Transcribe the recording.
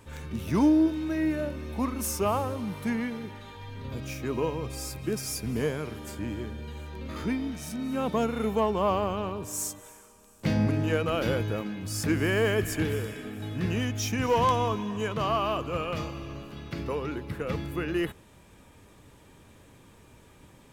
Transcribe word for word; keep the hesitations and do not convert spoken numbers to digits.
Юные курсанты, началось бессмертие, жизнь оборвалась. Мне на этом свете ничего не надо, только в легком